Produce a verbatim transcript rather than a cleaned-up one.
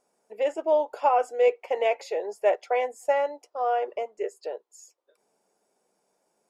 visible cosmic connections that transcend time and distance.